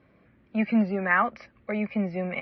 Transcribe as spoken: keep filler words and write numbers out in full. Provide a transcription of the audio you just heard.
You can zoom out or you can zoom in.